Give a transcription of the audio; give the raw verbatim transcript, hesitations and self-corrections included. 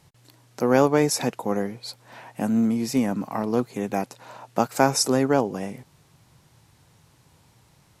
The railway's headquarters and museum are located at Buckfastleigh Railway.